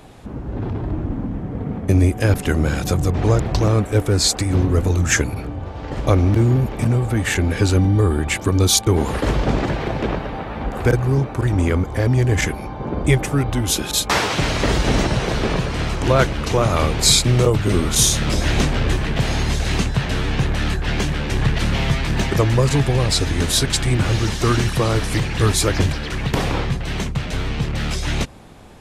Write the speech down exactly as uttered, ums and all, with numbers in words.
In the aftermath of the Black Cloud F S Steel revolution, a new innovation has emerged from the store. Federal Premium Ammunition introduces Black Cloud Snow Goose. With a muzzle velocity of one thousand six hundred thirty-five feet per second,